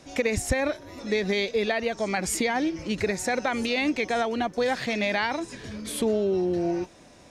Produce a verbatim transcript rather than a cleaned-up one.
Crecer desde el área comercial y crecer también que cada una pueda generar su